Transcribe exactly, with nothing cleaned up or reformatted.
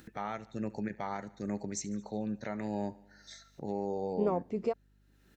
Partono, come partono, come si incontrano o... No, più che